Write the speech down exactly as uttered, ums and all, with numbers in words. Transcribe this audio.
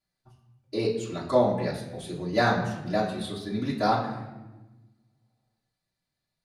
E sulla compliance o se vogliamo sul bilancio di sostenibilità